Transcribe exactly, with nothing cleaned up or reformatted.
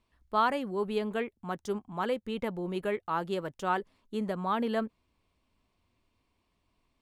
பாறை ஓவியங்கள் மற்றும் மலை பீடபூமிகள் ஆகியவற்றால் இந்த மாநிலம்